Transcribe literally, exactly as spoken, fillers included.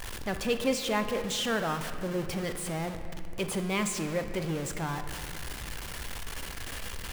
"Now take his jacket and shirt off," the lieutenant said. "It's a nasty rip that he has got."